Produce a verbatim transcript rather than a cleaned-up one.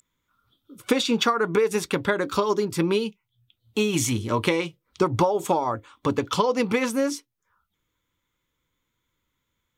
Fishing charter business compared to clothing, to me, easy, okay? They're both hard. But the clothing business,